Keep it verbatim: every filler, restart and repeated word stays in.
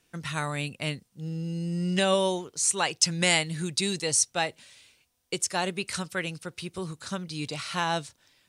empowering, and no slight to men who do this, but it's got to be comforting for people who come to you to have